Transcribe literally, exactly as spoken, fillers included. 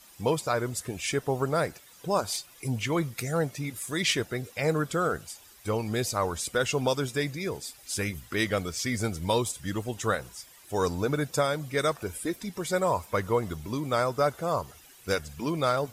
Most items can ship overnight. Plus, enjoy guaranteed free shipping and returns. Don't miss our special Mother's Day deals. Save big on the season's most beautiful trends. For a limited time, get up to fifty percent off by going to Blue Nile dot com. That's Blue Nile